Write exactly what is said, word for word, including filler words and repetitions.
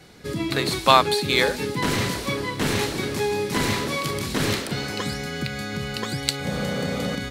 Place bombs here.